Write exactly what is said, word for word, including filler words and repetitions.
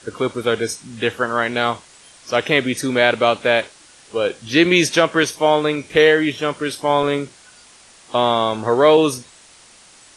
The Clippers are just different right now. So I can't be too mad about that. But Jimmy's jumper is falling. Perry's jumper is falling. Um, Hero's